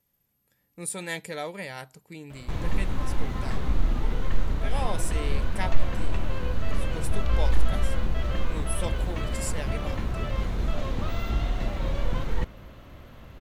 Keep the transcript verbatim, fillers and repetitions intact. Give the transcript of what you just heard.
Non sono neanche laureato, quindi perché devo ascoltarlo? Però se capiti su questo podcast, non so come ci sei arrivato.